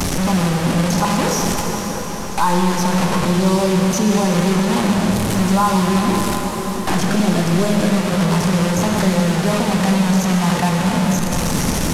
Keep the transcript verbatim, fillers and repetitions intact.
bueno, en espacios. Ahí, o sea, porque yo sigo el ritmo, lo hago bien, así como las vueltas, lo que más me gusta, pero yo como tal no sé marcarme.